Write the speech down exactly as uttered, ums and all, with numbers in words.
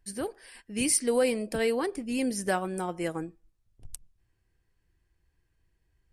D iselwayen n tɣiwant d yimezdaɣ-nneɣ diɣen.